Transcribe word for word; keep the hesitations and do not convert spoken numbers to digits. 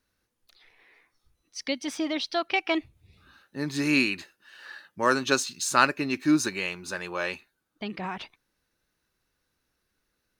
It's good to see they're still kicking. Indeed. More than just Sonic and Yakuza games, anyway. Thank God.